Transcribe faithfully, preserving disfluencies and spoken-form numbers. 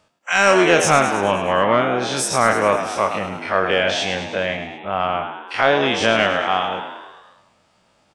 Uh, we got time for one more. Let's just talk about the fucking Kardashian thing. Uh, Kylie Jenner, uh,